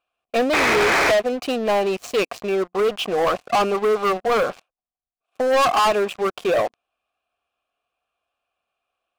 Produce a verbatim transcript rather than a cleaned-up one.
In the year seventeen ninety-six, near Bridgenorth, on the River Wherfe, four otters were killed.